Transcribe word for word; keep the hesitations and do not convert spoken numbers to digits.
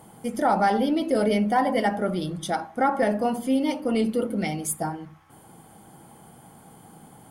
Si trova al limite orientale della provincia, proprio al confine con il Turkmenistan.